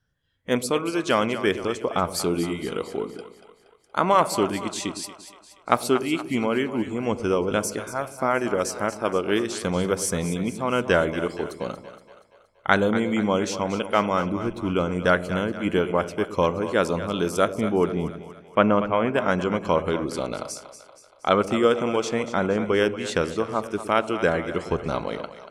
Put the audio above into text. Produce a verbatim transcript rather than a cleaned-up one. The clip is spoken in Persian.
امسال روز جهانی بهداشت با افسردگی گره خورده. اما افسردگی چیست؟ افسردگی یک بیماری روحی متداول است که هر فردی را از هر طبقه اجتماعی و سنی میتواند درگیر خود کند. علائم این بیماری شامل غم و اندوه طولانی در کنار بی‌رغبتی به کارهایی که از آنها لذت می‌بردیم و ناتوانی در انجام کارهای روزانه است. البته یادتان باشه این علائم باید بیش از دو هفته فرد را درگیر خود نمایند.